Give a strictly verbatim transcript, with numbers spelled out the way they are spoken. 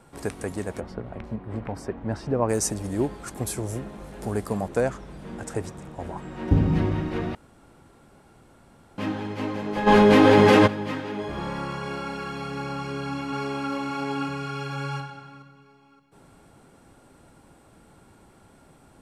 peut-être taguer la personne à qui vous pensez. Merci d'avoir regardé cette vidéo. Je compte sur vous pour les commentaires. À très vite. Au revoir.